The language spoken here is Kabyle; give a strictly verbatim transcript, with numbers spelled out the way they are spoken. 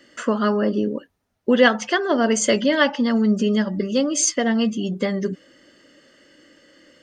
fuɣ awal-iw. Uriɣ-d kan aḍris-agi akken ad wen-d-iniɣ belli isefra i d-yeddan deg